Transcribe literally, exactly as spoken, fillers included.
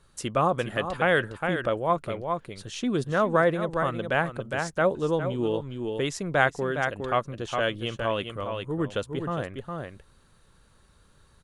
See, Bobbin had tired her feet by walking, so she was now riding upon the back of the stout little mule, facing backwards and talking to Shaggy and Polychrome, who were just behind.